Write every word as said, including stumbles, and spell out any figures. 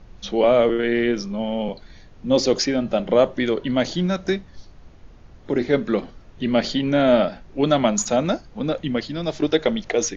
suaves, no, no se oxidan tan rápido. Imagínate, por ejemplo, imagina una manzana, una, imagina una fruta kamikaze